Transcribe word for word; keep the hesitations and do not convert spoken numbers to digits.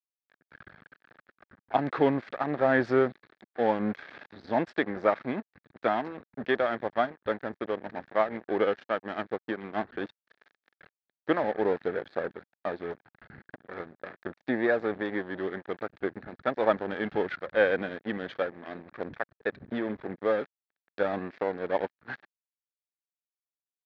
Ankunft, Anreise und sonstigen Sachen, dann geh da einfach rein, dann kannst du dort nochmal fragen oder schreib mir einfach hier eine Nachricht. Genau, oder auf der Webseite. Also äh, da gibt es diverse Wege, wie du in Kontakt treten kannst. Du kannst auch einfach eine Info, äh, eine E-Mail schreiben an kontakt at ion punkt world. Dann schauen wir da auf